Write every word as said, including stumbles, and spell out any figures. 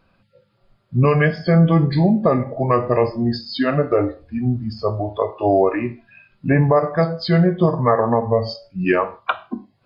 Non essendo giunta alcuna trasmissione dal team di sabotatori, le imbarcazioni tornarono a Bastia.